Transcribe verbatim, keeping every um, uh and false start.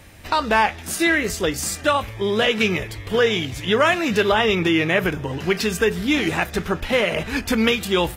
Come back. Seriously, stop legging it, please. You're only delaying the inevitable, which is that you have to prepare to meet your